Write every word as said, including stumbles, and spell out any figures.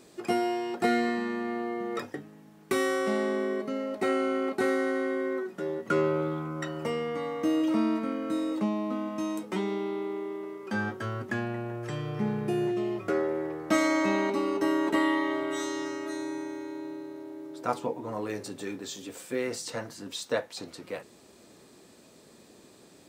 That's what we're going to learn to do. This is your first tentative steps into getting